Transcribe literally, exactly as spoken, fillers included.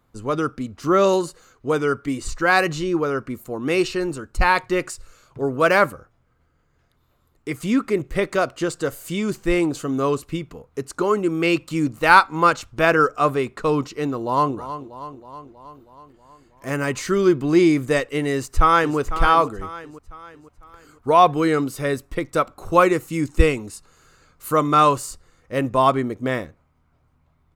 whether it be drills, whether it be strategy, whether it be formations or tactics or whatever. If you can pick up just a few things from those people, it's going to make you that much better of a coach in the long run. Long, long, long, long, long, long. And I truly believe that in his time his with time, Calgary, time, time, time, Rob Williams has picked up quite a few things from Mouse and Bobby McMahon.